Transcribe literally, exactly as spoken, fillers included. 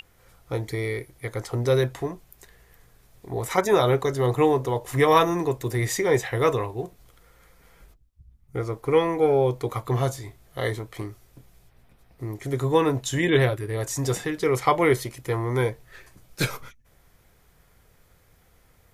아니면 되게 약간 전자제품 뭐 사지는 않을 거지만 그런 것도 막 구경하는 것도 되게 시간이 잘 가더라고. 그래서 그런 것도 가끔 하지, 아이 쇼핑. 음, 근데 그거는 주의를 해야 돼. 내가 진짜 실제로 사버릴 수 있기 때문에